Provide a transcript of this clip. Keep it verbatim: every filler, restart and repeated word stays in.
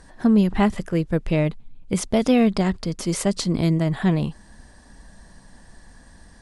homeopathically prepared, is better adapted to such an end than honey.